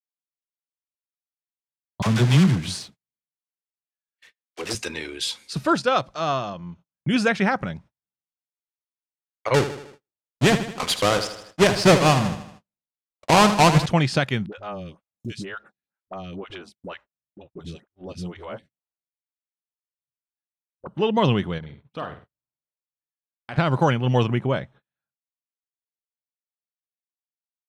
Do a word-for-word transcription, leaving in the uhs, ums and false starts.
On the news. What is the news? So first up, um, news is actually happening. Oh. Yeah. I'm surprised. Yeah, so um, on August twenty-second uh, this year, uh, which is like well, which is like less than a week away. Or a little more than a week away, I mean. Sorry. At time of recording, a little more than a week away.